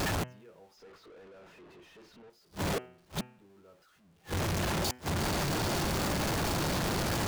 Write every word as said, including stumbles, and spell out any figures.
Siehe auch sexueller Fetischismus und Idolatrie.